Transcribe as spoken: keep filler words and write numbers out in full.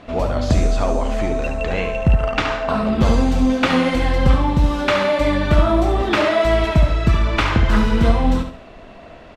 What I see is how I feel, and damn, I'm alone.